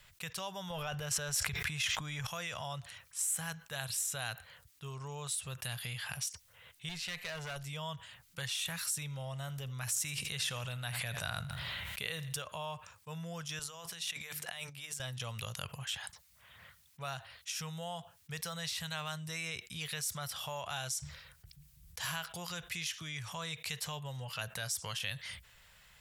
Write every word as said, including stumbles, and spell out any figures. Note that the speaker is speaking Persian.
کتاب مقدس است که پیشگویی های آن صد درصد درست و دقیق است. هیچ یک از ادیان به شخصی مانند مسیح اشاره نکردند که ادعا و معجزات شگفت انگیز انجام داده باشد. و شما میتونید شنونده این قسمت ها از تحقق پیشگویی های کتاب مقدس باشین